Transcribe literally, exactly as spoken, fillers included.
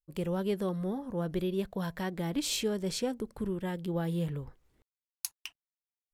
Rũhonge rwa gĩthomo rwambĩrĩirie kũhaka ngari ciothe cia thukuru rangi wa yellow.